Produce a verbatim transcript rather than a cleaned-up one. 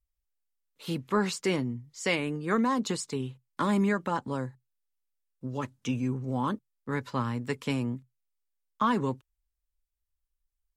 He burst in, saying, "Your Majesty, I'm your butler." "What do you want?" replied the king. "I will